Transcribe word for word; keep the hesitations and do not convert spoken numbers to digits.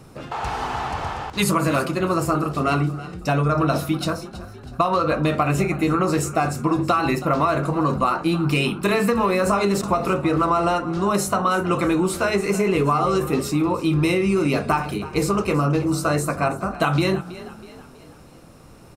Listo, Marcelo, aquí tenemos a Sandro Tonali. Ya logramos las fichas. Vamos, me parece que tiene unos stats brutales, pero vamos a ver cómo nos va in-game. tres de movidas hábiles, cuatro de pierna mala, no está mal. Lo que me gusta es ese elevado defensivo y medio de ataque. Eso es lo que más me gusta de esta carta. También